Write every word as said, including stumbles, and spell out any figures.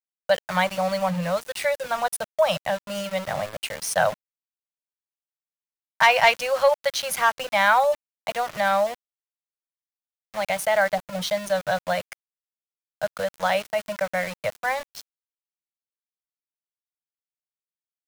but am I the only one who knows the truth? And then what's the point of me even knowing the truth? So I, I do hope that she's happy now. I don't know. Like I said, our definitions of, of like a good life, I think, are very different.